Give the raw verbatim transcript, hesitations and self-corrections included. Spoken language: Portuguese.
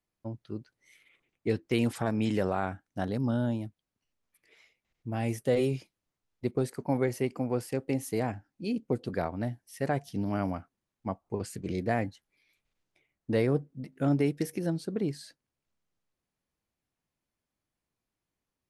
tudo. Eu tenho família lá na Alemanha, mas daí, depois que eu conversei com você, eu pensei, ah, e Portugal, né? Será que não é uma, uma possibilidade? Daí eu andei pesquisando sobre isso.